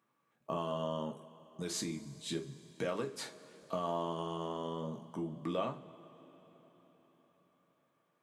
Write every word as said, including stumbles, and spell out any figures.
Um, let's see, Jabelit, uh, Gubla,